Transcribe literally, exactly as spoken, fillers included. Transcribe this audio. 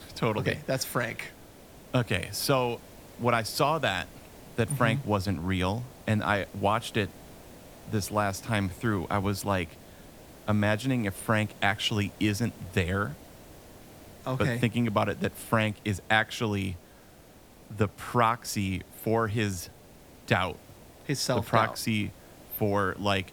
Totally. Okay, that's Frank. Okay, so when I saw that, that mm-hmm. Frank wasn't real, and I watched it this last time through, I was like, imagining if Frank actually isn't there. Okay. But thinking about it, that Frank is actually the proxy for his doubt. His self-doubt. The proxy for, like,